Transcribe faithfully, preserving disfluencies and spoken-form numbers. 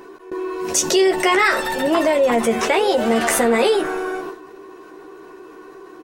地球から緑は絶対なくさない。